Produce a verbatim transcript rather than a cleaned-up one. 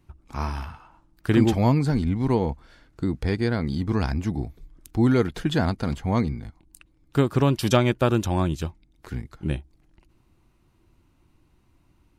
아, 그리고 정황상 일부러 그 베개랑 이불을 안 주고 보일러를 틀지 않았다는 정황이 있네요. 그 그런 주장에 따른 정황이죠. 그러니까. 네.